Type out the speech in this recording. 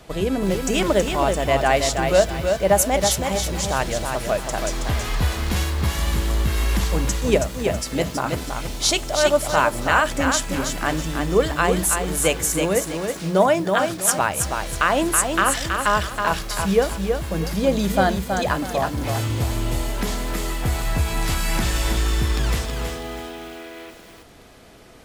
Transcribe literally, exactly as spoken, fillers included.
Bremen mit dem Reporter der Deichstube, der das Match live im Stadion verfolgt hat. Und ihr könnt mitmachen. Schickt eure Fragen nach den Spielen an die null eins sechs null neun acht zwei eins acht acht acht vier und wir liefern die Antworten.